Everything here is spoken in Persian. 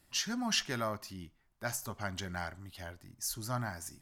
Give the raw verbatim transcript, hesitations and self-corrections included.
چه مشکلاتی دست و پنجه نرم می‌کردی سوزان عزیز؟